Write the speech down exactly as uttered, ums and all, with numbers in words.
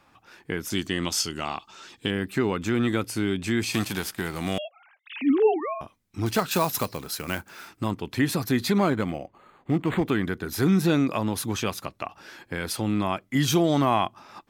えー、続いていますが、えー、今日はじゅうにがつじゅうしちにちですけれども、むちゃくちゃ暑かったですよね。なんと T シャツいちまいでも本当外に出て全然あの過ごしやすかった、えー、そんな異常な